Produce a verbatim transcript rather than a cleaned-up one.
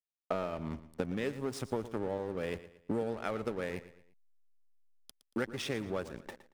Um, the Miz was supposed to roll away, roll out of the way. Ricochet wasn't.